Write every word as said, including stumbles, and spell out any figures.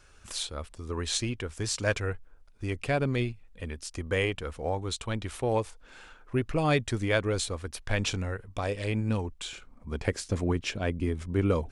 After the receipt of this letter, the Academy, in its debate of August twenty-fourth, replied to the address of its pensioner by a note, the text of which I give below.